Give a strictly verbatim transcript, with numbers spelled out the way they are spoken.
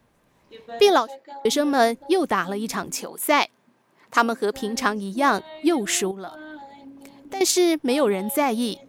并老学生们又打了一场球赛，他们和平常一样又输了，但是没有人在意，